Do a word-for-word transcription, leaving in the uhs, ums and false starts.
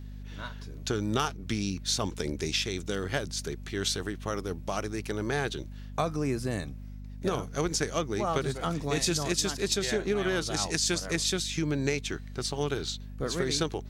Not to. To not be something. They shave their heads. They pierce every part of their body they can imagine. Ugly is in. No, know? I wouldn't say ugly, well, but just it, it's just, no, it's just, it's just, yeah, you know what it is. It's, it's just, whatever. It's just human nature. That's all it is. But it's really, very simple.